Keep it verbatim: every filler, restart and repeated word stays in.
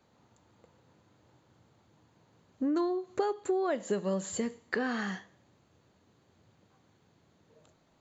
ну попользовался ка